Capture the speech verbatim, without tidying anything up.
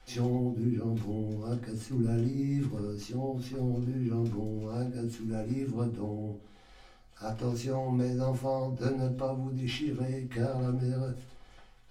Sion du jambon à quatre sous la livre, sion, sion du jambon à quatre sous la livre don. Attention mes enfants de ne pas vous déchirer, car la mère